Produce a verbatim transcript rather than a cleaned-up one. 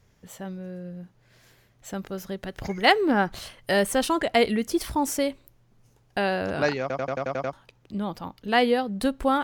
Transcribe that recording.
ça me, ça me poserait pas de problème. Euh, sachant que euh, le titre français... Euh... L'ailleurs. Non, attends. L'ailleurs, deux points,